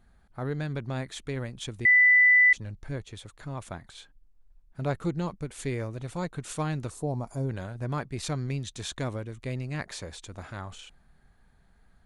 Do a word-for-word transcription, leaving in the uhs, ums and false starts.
I remembered my experience of the and purchase of Carfax, and I could not but feel that if I could find the former owner, there might be some means discovered of gaining access to the house.